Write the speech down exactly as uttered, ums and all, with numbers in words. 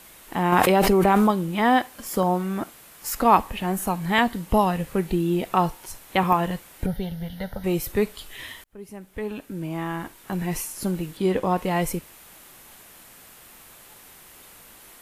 Jeg tror det er mange som skaper seg en sannhet bare fordi at jeg har et profilbilde på Facebook, for eksempel med en hest som ligger, og at jeg sitter